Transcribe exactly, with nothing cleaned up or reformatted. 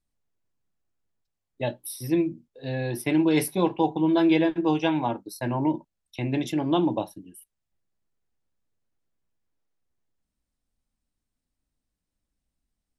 Ya sizin e, senin bu eski ortaokulundan gelen bir hocam vardı. Sen onu kendin için ondan mı bahsediyorsun?